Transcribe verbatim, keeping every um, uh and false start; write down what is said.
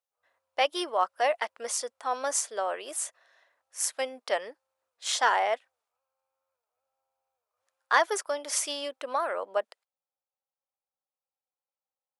Peggy Walker at Mister Thomas Lowry's, Swinton, Shire. I was going to see you tomorrow, but